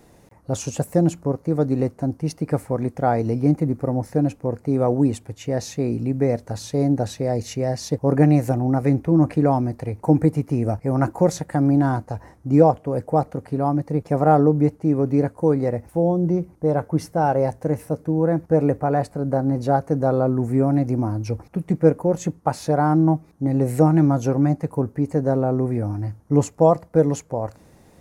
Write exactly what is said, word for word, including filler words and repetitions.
l'Associazione Sportiva Dilettantistica Forlì Trail e gli enti di promozione sportiva W I S P, C S I, Liberta, Sendas e I C S organizzano una ventuno chilometri competitiva e una corsa camminata di otto e quattro chilometri che avrà l'obiettivo di raccogliere fondi per acquistare attrezzature per le palestre danneggiate dall'alluvione di maggio. Tutti i percorsi passeranno nelle zone maggiormente colpite dall'alluvione. Lo sport per lo sport.